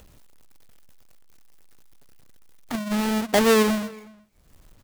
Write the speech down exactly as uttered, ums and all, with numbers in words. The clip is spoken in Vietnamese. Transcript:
À, tại vì